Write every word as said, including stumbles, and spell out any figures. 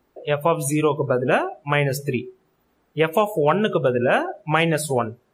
f of zero க்கு பதிலா minus three, f of one க்கு பதிலா minus one.